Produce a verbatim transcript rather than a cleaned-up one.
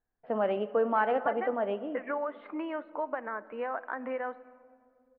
कैसे मरेगी? कोई मारेगा तभी तो मतलब मरेगी। रोशनी उसको बनाती है और अंधेरा